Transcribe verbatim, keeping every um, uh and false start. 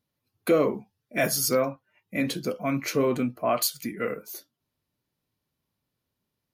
Go, Azazel, into the untrodden parts of the earth.